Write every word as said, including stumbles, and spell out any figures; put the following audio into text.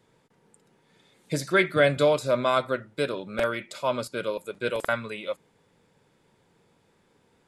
His great-granddaughter Margaret Biddle married Thomas Biddle of the Biddle family of